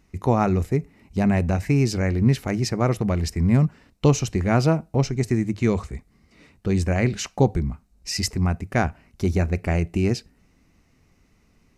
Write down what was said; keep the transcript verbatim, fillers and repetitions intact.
άλοθη για να ενταθεί η Ισραηλινή σφαγή σε βάρος των Παλαιστινίων τόσο στη Γάζα όσο και στη Δυτική Όχθη. Το Ισραήλ σκόπιμα, συστηματικά και για δεκαετίες